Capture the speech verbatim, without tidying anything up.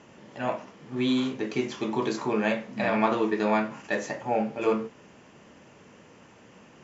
you know, we the kids will go to school, right? And our mother will be the one that's at home alone.